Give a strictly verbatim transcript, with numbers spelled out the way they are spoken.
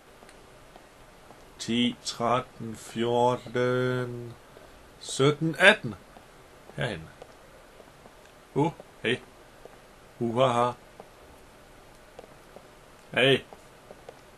ti, tretten, fjorten, sytten, atten. Herhen. Uh, hey. Uhaha. Hey.